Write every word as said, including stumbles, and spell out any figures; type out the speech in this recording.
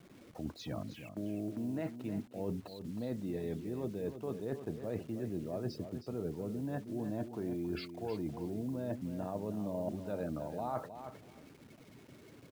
funkcioniš. U nekim od medija je bilo da je to dete dve hiljade dvadeset prve. godine u nekoj školi glume navodno udareno lakt.